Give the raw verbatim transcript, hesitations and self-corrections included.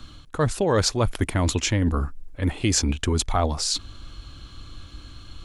Carthoris left the council chamber and hastened to his palace.